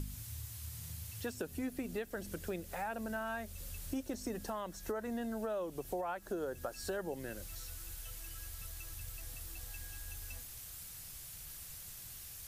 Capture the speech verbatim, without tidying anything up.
Just a few feet difference between Adam and I. He could see the Tom strutting in the road before I could by several minutes.